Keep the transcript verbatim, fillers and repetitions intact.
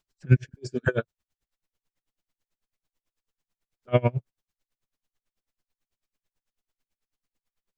في الفلوس وكده. آه.